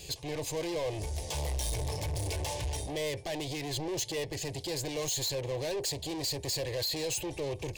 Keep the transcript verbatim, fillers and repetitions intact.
πληροφοριών. Με πανηγυρισμούς και επιθετικές δηλώσεις Ερντογάν ξεκίνησε τις εργασίες του το